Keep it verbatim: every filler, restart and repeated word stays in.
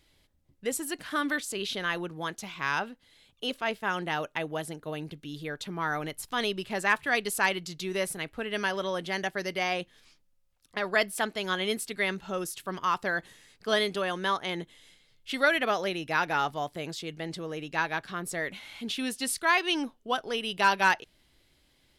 This is a conversation I would want to have if I found out I wasn't going to be here tomorrow. And it's funny because after I decided to do this and I put it in my little agenda for the day, I read something on an Instagram post from author Glennon Doyle Melton. She wrote it about Lady Gaga, of all things. She had been to a Lady Gaga concert, and she was describing what Lady Gaga